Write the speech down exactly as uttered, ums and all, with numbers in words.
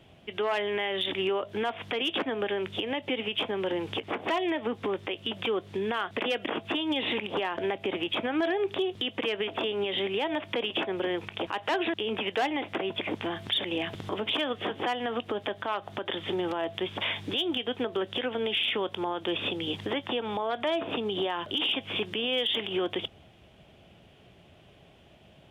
индивидуальное жилье на вторичном рынке и на первичном рынке. Социальная выплата идет на приобретение жилья на первичном рынке и приобретение жилья на вторичном рынке, а также индивидуальное строительство жилья. Вообще вот социальная выплата как подразумевает? То есть деньги идут на блокированный счет молодой семьи. Затем молодая семья ищет себе жилье. То есть